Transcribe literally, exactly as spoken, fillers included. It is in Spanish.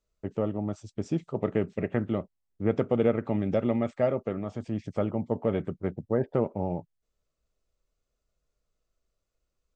respecto a algo más específico, porque, por ejemplo, yo te podría recomendar lo más caro, pero no sé si se salga un poco de tu presupuesto o...